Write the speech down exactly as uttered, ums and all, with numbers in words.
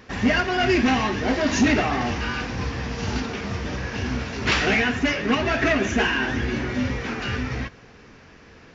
Siamo alla vita, la Moschino. Ragazzi, nuova corsa.